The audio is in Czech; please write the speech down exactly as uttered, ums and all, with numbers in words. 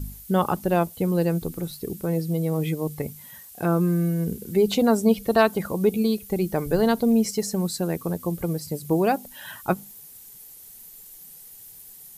No a teda těm lidem to prostě úplně změnilo životy. Um, většina z nich teda těch obydlí, který tam byli na tom místě, se museli jako nekompromisně zbourat a